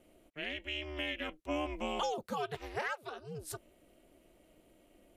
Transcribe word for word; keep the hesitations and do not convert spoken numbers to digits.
Baby made a boom boom. Oh, good heavens!